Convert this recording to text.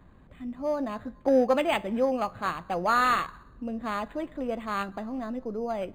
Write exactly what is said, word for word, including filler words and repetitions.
ทันโทษนะคือกูก็ไม่ได้อยากจะยุ่งหรอกค่ะแต่ว่ามึงคะช่วยเคลียร์ทางไปห้องน้ำให้กูด้วย